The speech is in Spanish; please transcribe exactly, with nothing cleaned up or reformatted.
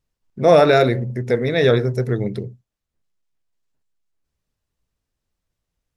No, dale, dale, que termine y ahorita te pregunto.